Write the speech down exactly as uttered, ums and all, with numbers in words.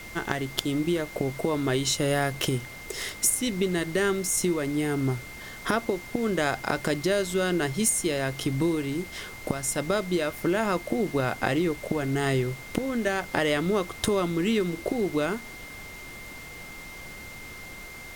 alikimbia kuokoa maisha yake. Si binadamu, si wanyama. Hapo punda akajazwa na hisia ya kiburi kwa sababu ya furaha kubwa aliyokuwa nayo. Punda aliamua kutoa mlio mkubwa